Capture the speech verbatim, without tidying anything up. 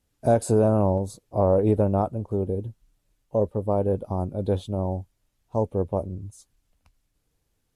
Accidentals are either not included, or provided on additional helper buttons.